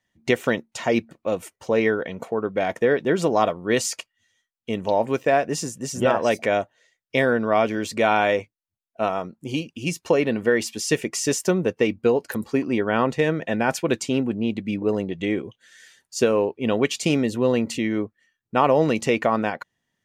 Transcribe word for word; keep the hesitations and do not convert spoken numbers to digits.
different type of player and quarterback. There, there's a lot of risk involved with that. This is this is yes. not like a Aaron Rodgers guy. Um, he he's played in a very specific system that they built completely around him, and that's what a team would need to be willing to do. So, you know, which team is willing to not only take on that